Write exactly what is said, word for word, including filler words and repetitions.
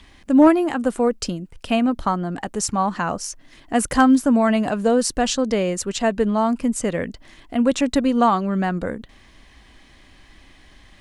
The morning of the fourteenth came upon them at the small house, as comes the morning of those special days which have been long considered, and which are to be long remembered.